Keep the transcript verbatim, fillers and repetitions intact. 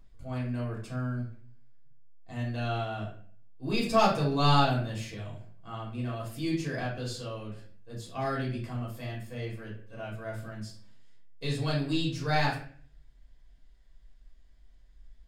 point of no return. And uh, we've talked a lot on this show. Um, you know, a future episode that's already become a fan favorite that I've referenced is when we draft